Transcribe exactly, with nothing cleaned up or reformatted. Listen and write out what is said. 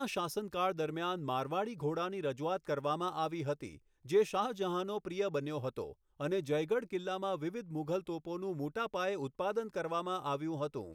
શાસનકાળ દરમિયાન મારવાડી ઘોડાની રજૂઆત કરવામાં આવી હતી, જે શાહજહાંનો પ્રિય બન્યો હતો, અને જયગઢ કિલ્લામાં વિવિધ મુઘલ તોપોનું મોટા પાયે ઉત્પાદન કરવામાં આવ્યું હતું.